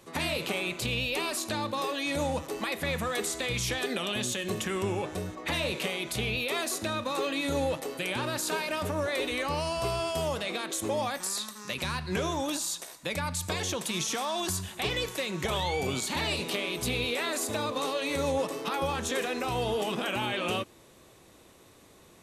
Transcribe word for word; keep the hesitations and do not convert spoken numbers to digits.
Hey, K T S W, my favorite station to listen to. Hey, K T S W, the other side of radio. They got sports, they got news, they got specialty shows, anything goes. Hey, K T S W, I want you to know that I love